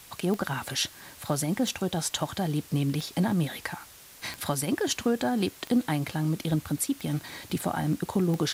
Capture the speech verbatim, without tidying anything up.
auch geografisch. Frau Senkelströters Tochter lebt nämlich in Amerika. Frau Senkelströter lebt in Einklang mit ihren Prinzipien, die vor allem ökologisch